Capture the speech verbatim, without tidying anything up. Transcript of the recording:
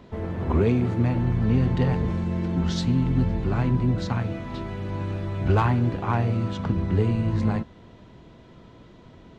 Grave men near death who see with blinding sight, blind eyes could blaze like